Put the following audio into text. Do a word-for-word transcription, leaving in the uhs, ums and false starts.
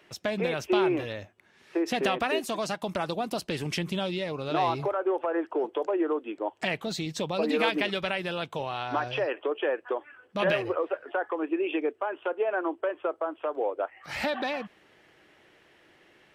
A spendere, sì, a spandere. Sì, Senta, sì, ma Parenzo sì, cosa ha comprato? Quanto ha speso? Un centinaio di euro da lei? No, ancora devo fare il conto, poi glielo dico. Eh, così, insomma, poi lo dica anche dico. Agli operai dell'Alcoa. Ma certo, certo. Va bene. Un, sa come si dice che panza piena non pensa a panza vuota. Eh beh...